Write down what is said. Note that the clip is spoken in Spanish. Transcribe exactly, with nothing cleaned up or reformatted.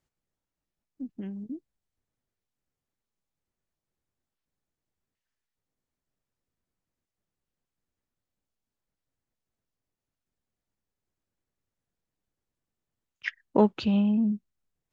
Ujú. Ok.